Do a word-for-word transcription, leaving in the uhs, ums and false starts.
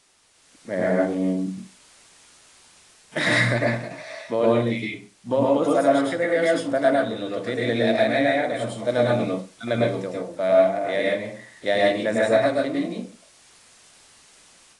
يعني بقول لك ايه، ب- بص انا مش كده كده مش مقتنع بالنقطتين للامانه، يعني مش مقتنع بالنقطه انا بكتبه، ف يعني يعني لا زهقت مني